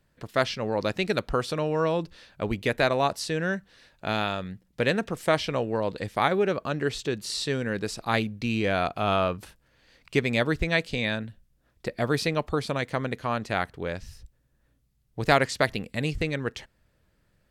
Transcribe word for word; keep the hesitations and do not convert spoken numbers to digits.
professional world. I think in the personal world, uh, we get that a lot sooner. Um, but in the professional world, if I would have understood sooner this idea of giving everything I can to every single person I come into contact with without expecting anything in return,